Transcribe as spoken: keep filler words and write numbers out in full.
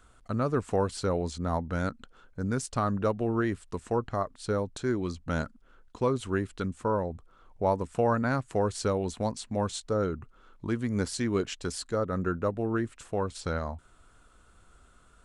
Another foresail was now bent, and this time double-reefed. The foretopsail too was bent, close-reefed and furled, while the fore and aft foresail was once more stowed, leaving the Sea Witch to scud under double-reefed foresail.